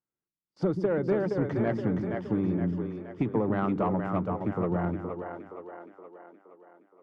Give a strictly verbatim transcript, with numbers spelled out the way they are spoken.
So, Sarah, there are some connections between people around Donald Trump and people around